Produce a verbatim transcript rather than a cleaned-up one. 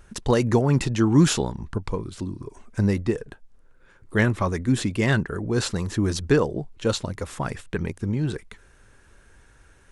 Let's play Going to Jerusalem, proposed Lulu, and they did. Grandfather Goosey Gander whistling through his bill, just like a fife, to make the music.